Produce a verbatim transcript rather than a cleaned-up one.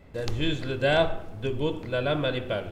La juge le dard, debout, la lame à l'épale.